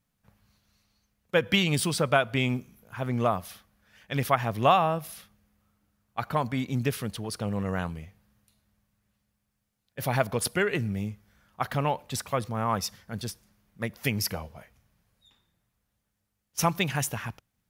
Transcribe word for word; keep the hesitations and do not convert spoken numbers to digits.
But being is also about being, having love. And if I have love, I can't be indifferent to what's going on around me. If I have God's Spirit in me, I cannot just close my eyes and just make things go away. Something has to happen.